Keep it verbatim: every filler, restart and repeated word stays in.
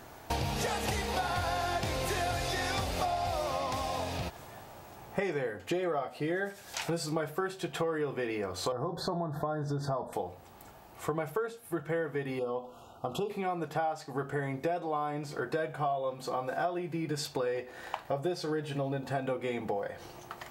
Hey there, J-Rock here. This is my first tutorial video, so I hope someone finds this helpful. For my first repair video, I'm taking on the task of repairing dead lines or dead columns on the L E D display of this original Nintendo Game Boy.